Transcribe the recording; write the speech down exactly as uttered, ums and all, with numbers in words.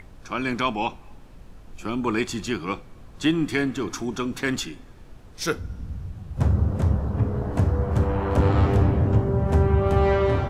传令张伯，全部雷器集合，今天就出征天启。是。